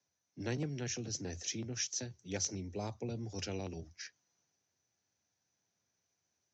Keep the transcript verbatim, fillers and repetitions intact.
Na něm na železné třínožce jasným plápolem hořela louč.